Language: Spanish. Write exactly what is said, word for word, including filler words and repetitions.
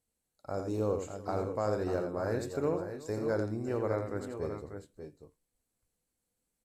A Dios, al Padre y al Maestro, tenga el niño gran respeto.